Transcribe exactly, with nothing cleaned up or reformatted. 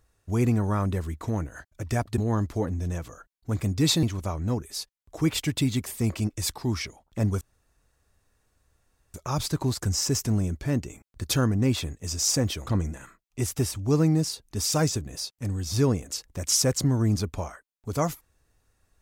Waiting around every corner, adapting more important than ever. When conditions change without notice, quick strategic thinking is crucial. And with obstacles consistently impending, determination is essential in overcoming them. It's this willingness, decisiveness, and resilience that sets Marines apart. With our